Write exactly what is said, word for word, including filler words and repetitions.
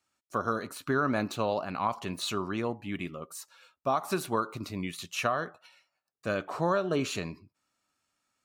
For her experimental and often surreal beauty looks, Box's work continues to chart the correlation